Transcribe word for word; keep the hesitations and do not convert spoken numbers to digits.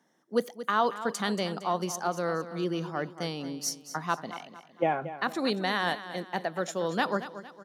without pretending all these other really hard things are happening. Yeah. After we met in, at that virtual network,